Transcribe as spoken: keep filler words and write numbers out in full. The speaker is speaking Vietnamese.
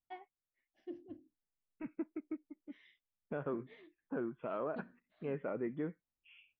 Ừ, ừ sợ quá, nghe sợ thiệt chứ.